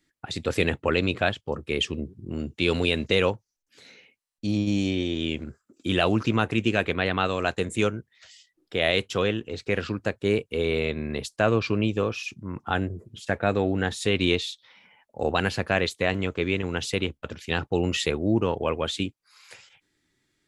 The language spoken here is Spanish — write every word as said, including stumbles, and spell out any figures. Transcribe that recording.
a situaciones polémicas porque es un, un tío muy entero. Y, y la última crítica que me ha llamado la atención que ha hecho él es que resulta que en Estados Unidos han sacado unas series o van a sacar este año que viene unas series patrocinadas por un seguro o algo así,